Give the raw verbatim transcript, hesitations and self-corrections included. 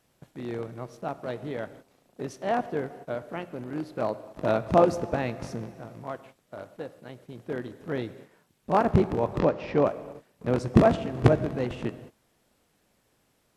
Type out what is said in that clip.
for you, and I'll stop right here, is after uh, Franklin Roosevelt uh, closed the banks on uh, March fifth, nineteen thirty-three, a lot of people were caught short. There was a question whether they should